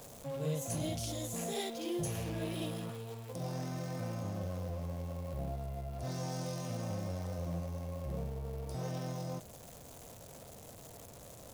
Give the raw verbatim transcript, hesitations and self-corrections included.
Where snitches set you free.